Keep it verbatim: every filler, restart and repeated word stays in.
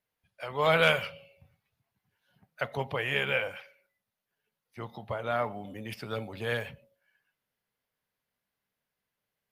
Agora, a companheira que ocupará o ministro da Mulher